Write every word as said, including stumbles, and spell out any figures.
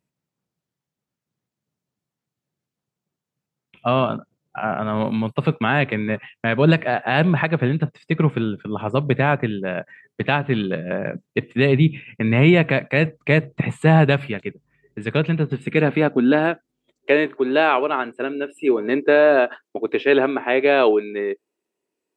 اه انا أنا متفق معاك ان ما بقول لك اهم حاجه في اللي انت بتفتكره في ال- في اللحظات بتاعه ال بتاعه ال- الابتدائي دي، ان هي ك- كانت كانت تحسها دافيه كده. الذكريات اللي انت بتفتكرها فيها كلها كانت كلها عباره عن سلام نفسي، وان انت ما كنتش شايل هم حاجه، وان